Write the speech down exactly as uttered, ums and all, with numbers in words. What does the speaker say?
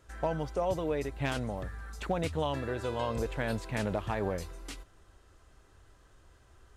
almost all the way to Canmore, twenty kilometers along the Trans-Canada Highway.